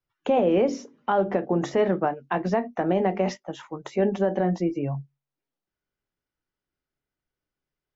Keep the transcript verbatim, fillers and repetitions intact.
Què és el que conserven exactament aquestes funcions de transició?